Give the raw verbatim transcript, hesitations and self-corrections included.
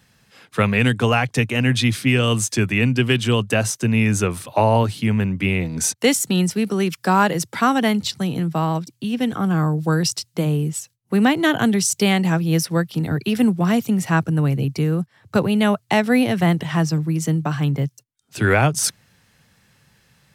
From intergalactic energy fields to the individual destinies of all human beings. This means we believe God is providentially involved even on our worst days. We might not understand how he is working or even why things happen the way they do, but we know every event has a reason behind it. Throughout